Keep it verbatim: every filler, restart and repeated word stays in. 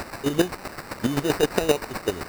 Öyle yüzde seksen yaptık demek.